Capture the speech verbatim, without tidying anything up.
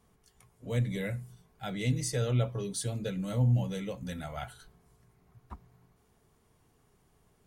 Wedge había iniciado la producción del nuevo modelo de navaja.